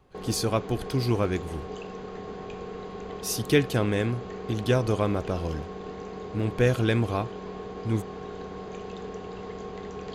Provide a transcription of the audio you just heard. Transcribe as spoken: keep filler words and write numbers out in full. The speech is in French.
qui sera pour toujours avec vous. Si quelqu'un m'aime, il gardera ma parole. Mon Père l'aimera, nous